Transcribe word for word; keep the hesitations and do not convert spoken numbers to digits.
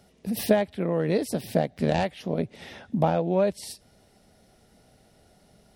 affected, or it is affected actually, by what's